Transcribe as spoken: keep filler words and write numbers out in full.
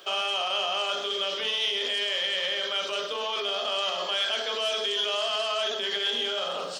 तू नबी है मैं बतौला मैं अकबर दी लाज ते गई